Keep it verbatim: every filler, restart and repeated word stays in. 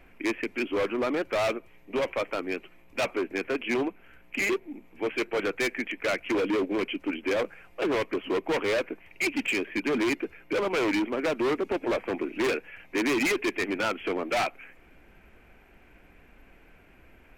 esse episódio lamentável do afastamento da presidenta Dilma, que você pode até criticar aqui ou ali alguma atitude dela, mas é uma pessoa correta e que tinha sido eleita pela maioria esmagadora da população brasileira. Deveria ter terminado seu mandato.